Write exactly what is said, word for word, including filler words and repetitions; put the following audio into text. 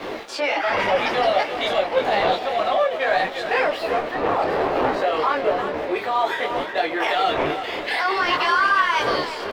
Shit. He's like, what the hell's going on here, actually? So, we call it, no, you're Doug. Oh my God.